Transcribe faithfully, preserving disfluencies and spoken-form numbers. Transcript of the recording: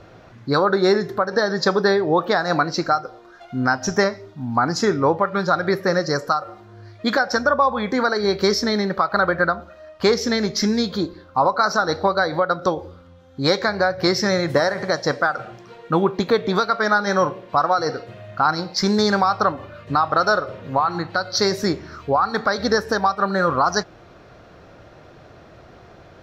ఎవడు ఏది పడితే అది చెబితే ఓకే అనే మనిషి కాదు. నచ్చితే మనిషి లోపటి నుంచి అనిపిస్తేనే చేస్తారు. ఇక చంద్రబాబు ఇటీవల ఏ కేశినేనిని పక్కన పెట్టడం, కేశినేని చిన్నీకి అవకాశాలు ఎక్కువగా ఇవ్వడంతో ఏకంగా కేశినేని డైరెక్ట్గా చెప్పాడు, నువ్వు టికెట్ ఇవ్వకపోయినా నేను పర్వాలేదు, కానీ చిన్నీని మాత్రం నా బ్రదర్ వాడిని టచ్ చేసి వాడిని పైకి తెస్తే మాత్రం నేను రాజకీయ